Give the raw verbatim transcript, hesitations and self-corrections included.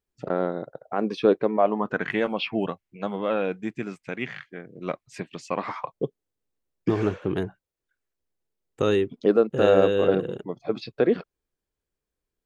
فعندي شويه كم معلومه تاريخيه مشهوره، انما بقى ديتيلز تاريخ آه، لا صفر الصراحه. وانا كمان. طيب. ايه ده انت ب- آه ما بتحبش التاريخ؟